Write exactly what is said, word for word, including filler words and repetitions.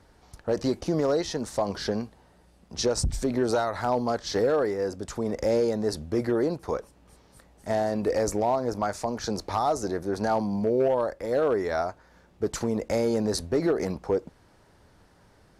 right? The accumulation function just figures out how much area is between A and this bigger input. And as long as my function's positive, there's now more area between A and this bigger input